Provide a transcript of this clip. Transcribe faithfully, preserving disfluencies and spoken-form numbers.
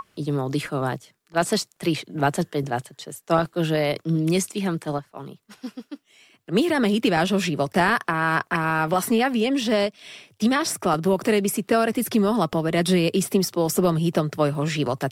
ideme oddychovať. dvadsaťtri, dvadsaťpäť, dvadsaťšesť. To akože nestíham telefóny. My hráme hity vášho života a, a vlastne ja viem, že ty máš skladbu, o ktorej by si teoreticky mohla povedať, že je istým spôsobom hitom tvojho života.